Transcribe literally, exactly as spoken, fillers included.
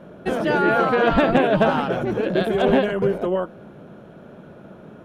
It's the only day we have to work.